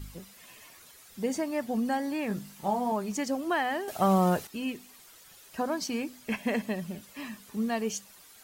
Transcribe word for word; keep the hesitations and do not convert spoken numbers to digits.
네. 내 생의 봄날님, 어, 이제 정말, 어, 이 결혼식, 봄날의 시,